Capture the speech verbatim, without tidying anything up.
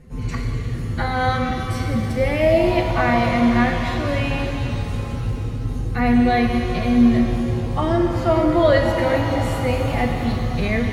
Um, today I am actually, I'm like in ensemble is going to sing at the airport.